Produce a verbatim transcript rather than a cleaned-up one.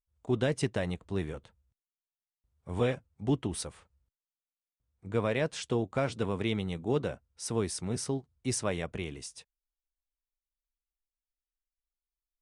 Куда Титаник плывет? В. Бутусов. Говорят, что у каждого времени года свой смысл и своя прелесть.